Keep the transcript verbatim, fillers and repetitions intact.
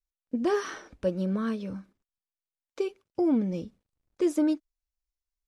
Да, понимаю. Ты умный, ты замечательный.